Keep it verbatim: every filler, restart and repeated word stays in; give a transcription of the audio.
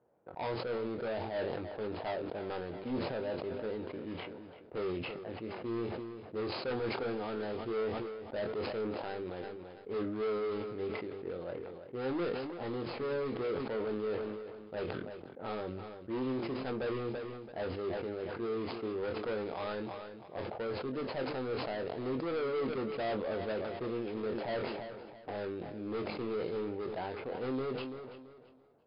Also, you go ahead and point out the amount of detail that they put into each page. As you see, there's so much going on right here, but at the same time, like, it really makes you feel like you're immersed. And it's really great for when you're, like, um, reading to somebody, as they can, like, really see what's going on. Of course, we did text on the side, and they did a really good job of, like, fitting in the text and mixing it in with the actual image.